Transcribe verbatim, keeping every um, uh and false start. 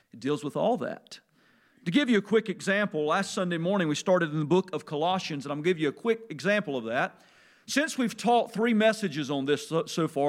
It deals with all that. To give you a quick example, last Sunday morning we started in the book of Colossians, and I'm going to give you a quick example of that. Since we've taught three messages on this so, so far,